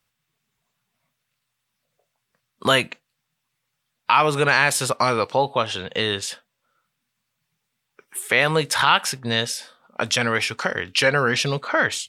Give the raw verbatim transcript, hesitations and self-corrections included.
like, I was going to ask this on the poll question, is family toxicness a generational curse? Generational curse.